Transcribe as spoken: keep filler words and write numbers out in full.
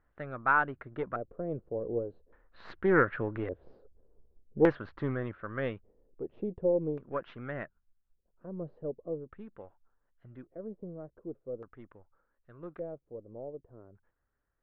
thing a body could get by praying for it was spiritual gifts. This was too many for me, but she told me what she meant. I must help other people and do everything I could for other people and look out for them all the time.